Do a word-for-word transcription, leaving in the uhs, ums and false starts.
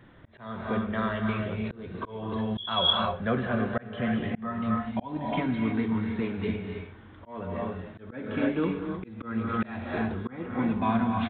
Time for nine days until it goes out. Notice how the red candle is burning. All of these candles were lit on the same day. All of them. The red candle is burning fast, and the red on the bottom